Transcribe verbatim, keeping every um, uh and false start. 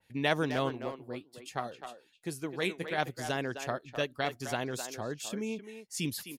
never, never known, known what rate to charge, because the rate the graphic designer charge that graphic designers charge to me seems